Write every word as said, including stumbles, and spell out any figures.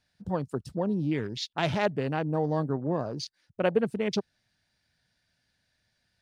point for twenty years. I had been, I no longer was, but I've been a financial